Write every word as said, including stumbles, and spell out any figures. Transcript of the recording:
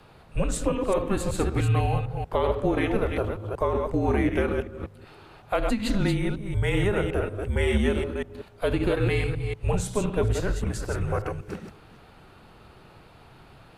Municipal corporation సభ్యులను corporator అంటారు. Corporator అధ్యక్షుల్ని mayor అంటారు. మేయర్ అధికారిని మున్సిపల్ కమిషనర్ పిలుస్తారు అన్నమాట.